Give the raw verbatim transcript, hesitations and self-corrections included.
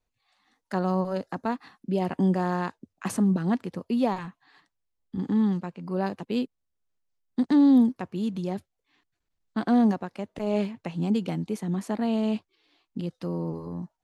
Kalau apa biar enggak asem banget gitu. Iya, mm-mm, pakai gula tapi mm-mm, tapi dia mm-mm, nggak pakai teh. Tehnya diganti sama sereh gitu.